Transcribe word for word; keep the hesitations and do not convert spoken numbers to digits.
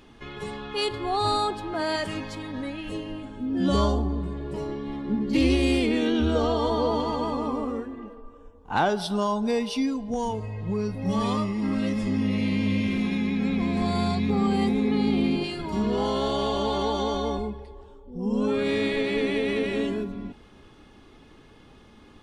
It won't matter to me, Lord, dear Lord, as long as you walk with walk me. With me. Walk with me. Walk with me.